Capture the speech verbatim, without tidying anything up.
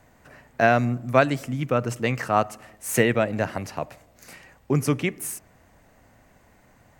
ähm, weil ich lieber das Lenkrad selber in der Hand habe. Und so gibt es